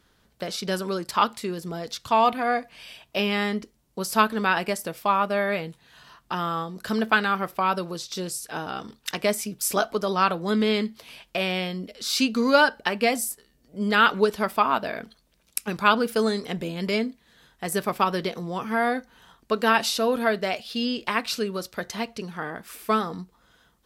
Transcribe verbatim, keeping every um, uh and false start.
that she doesn't really talk to as much called her and was talking about, I guess, their father. And um, come to find out her father was just, um, I guess he slept with a lot of women. And she grew up, I guess, not with her father and probably feeling abandoned, as if her father didn't want her. But God showed her that he actually was protecting her from